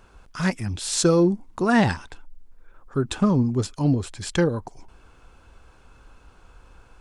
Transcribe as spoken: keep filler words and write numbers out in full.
I am so glad." Her tone was almost hysterical.